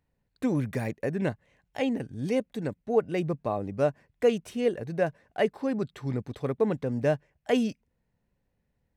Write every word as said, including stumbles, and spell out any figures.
tour guide ꯑꯗꯨꯅ ꯑꯩꯅ ꯂꯦꯞꯇꯨꯅ ꯄꯣꯠ ꯂꯩꯕ ꯄꯥꯝꯂꯤꯕ ꯀꯩꯊꯦꯜ ꯑꯗꯨꯗ ꯑꯩꯈꯣꯏꯕꯨ ꯊꯨꯅ ꯄꯨꯊꯣꯔꯛꯄ ꯃꯇꯝꯗ ꯑꯩ